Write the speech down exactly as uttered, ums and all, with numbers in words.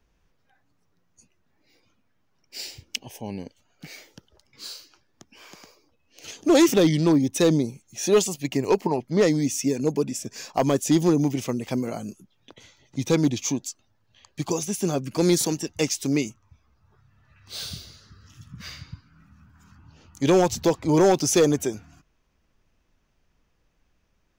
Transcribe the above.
I found it. No, if that you know, you tell me. Seriously speaking, open up. Me and you is here. Nobody's. I might even remove it from the camera and you tell me the truth. Because this thing has becoming something else to me. You don't want to talk. You don't want to say anything.